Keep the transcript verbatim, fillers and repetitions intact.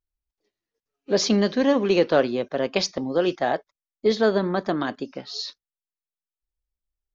L'assignatura obligatòria per a aquesta modalitat és la de Matemàtiques.